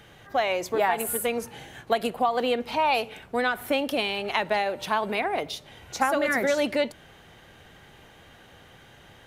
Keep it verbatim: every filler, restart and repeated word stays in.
We're yes. fighting for things like equality in pay. We're not thinking about child marriage. Child so marriage. It's really good.